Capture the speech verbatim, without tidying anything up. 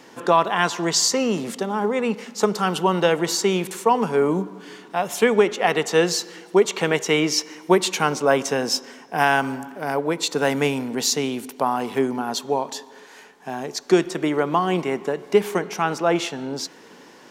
God as received. And I really sometimes wonder, received from who, uh, through which editors, which committees, which translators, um, uh, which do they mean received by whom as what? Uh, it's good to be reminded that different translations